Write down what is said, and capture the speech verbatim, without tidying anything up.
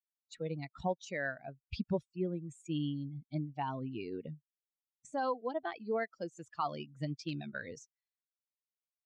perpetuating a culture of people feeling seen and valued. So what about your closest colleagues and team members?